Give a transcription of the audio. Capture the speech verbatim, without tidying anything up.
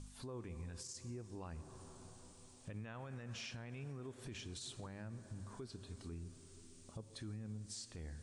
floating in a sea of light, and now and then shining little fishes swam inquisitively up to him and stared.